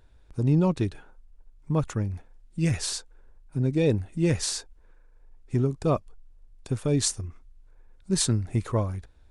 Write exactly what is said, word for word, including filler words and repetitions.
Then he nodded, muttering, "Yes," and again, "Yes." He looked up, to face them. "Listen," he cried.